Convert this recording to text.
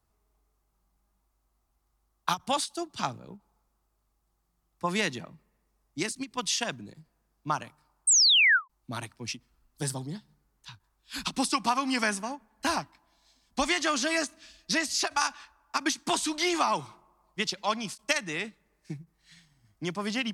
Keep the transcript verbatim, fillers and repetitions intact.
Apostoł Paweł powiedział, jest mi potrzebny Marek. Marek musi, wezwał mnie? Tak. Apostoł Paweł mnie wezwał? Tak. Powiedział, że jest, że jest trzeba, abyś posługiwał. Wiecie, oni wtedy nie powiedzieli